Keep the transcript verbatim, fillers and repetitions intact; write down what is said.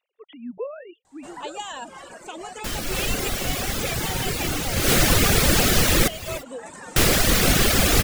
అయ్యా సముద్రం